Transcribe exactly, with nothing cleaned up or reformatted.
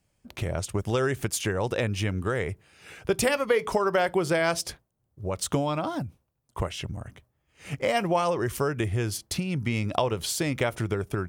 Cast with Larry Fitzgerald and Jim Gray, the Tampa Bay quarterback was asked, "What's going on?" Question mark. And while it referred to his team being out of sync after their third